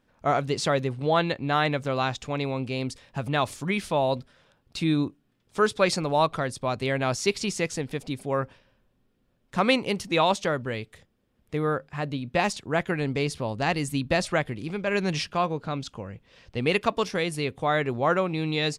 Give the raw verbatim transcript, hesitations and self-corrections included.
Or they, sorry, they've won nine of their last twenty-one games, have now free-falled to first place in the wild card spot. They are now sixty-six and fifty-four. Coming into the All-Star break, they were had the best record in baseball. That is the best record, even better than the Chicago Cubs, Corey. They made a couple trades. They acquired Eduardo Nunez